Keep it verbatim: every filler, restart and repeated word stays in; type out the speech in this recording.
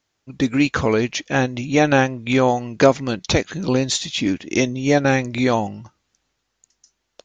Degree College and Yannangyong Government Technical Institute in Yannangyong.